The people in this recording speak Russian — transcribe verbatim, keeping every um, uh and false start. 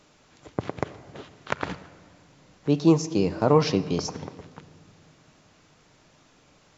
пекинские хорошие песни